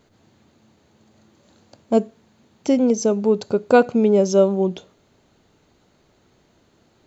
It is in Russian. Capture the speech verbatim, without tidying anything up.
а ты незабудка как меня зовут